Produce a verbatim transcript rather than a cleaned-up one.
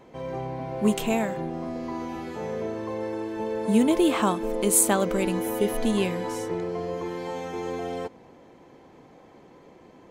We care. Unity Health is celebrating fifty years.